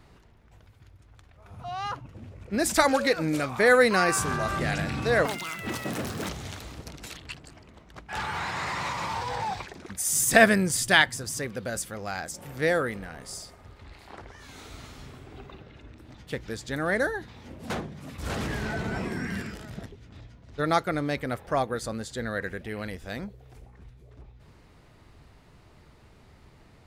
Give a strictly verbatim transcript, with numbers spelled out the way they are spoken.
And this time we're getting a very nice look at it. There we go. Seven stacks of Save the Best for last. Very nice. Kick this generator. They're not going to make enough progress on this generator to do anything.